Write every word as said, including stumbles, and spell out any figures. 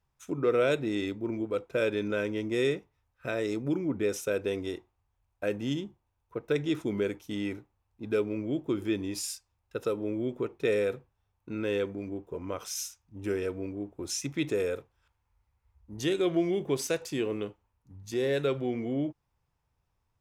fuɗɗorade ɓurgu ɓattade nange nge ha e ɓurgu desade nge adi ko tagi fu merkir ɗiɗaɓu ngu ko venus tataɓu ngu ko terre nayaɓu ngu ko mars joyaɓu ngu ko jupiter jeegaɓu ngu ko saturne jeeɗaɓu ngu